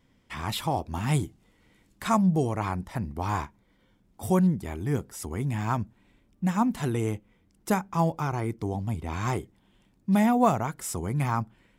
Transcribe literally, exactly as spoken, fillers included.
ถ้าชอบไหมคำโบราณท่านว่าคนอย่าเลือกสวยงามน้ำทะเลจะเอาอะไรตวงไม่ได้แม้ว่ารักสวยงาม